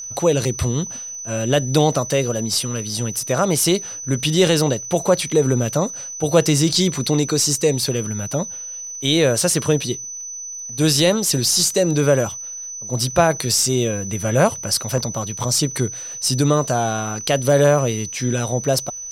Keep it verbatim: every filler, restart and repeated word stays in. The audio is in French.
À quoi elle répond ? Euh, là-dedans, t'intègres la mission, la vision, et cetera. Mais c'est le pilier raison d'être. Pourquoi tu te lèves le matin ? Pourquoi tes équipes ou ton écosystème se lèvent le matin ? Et euh, ça, c'est le premier pilier. Deuxième, c'est le système de valeurs. Donc on ne dit pas que c'est euh, des valeurs, parce qu'en fait, on part du principe que si demain, tu as quatre valeurs et tu la remplaces par